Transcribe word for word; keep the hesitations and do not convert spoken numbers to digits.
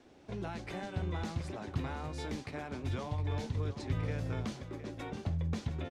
Like cat and mouse, like mouse and cat and dog all put together.